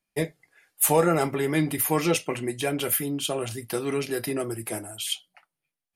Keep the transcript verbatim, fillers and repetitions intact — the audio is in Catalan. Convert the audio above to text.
Foren àmpliament difoses pels mitjans afins a les dictadures llatinoamericanes.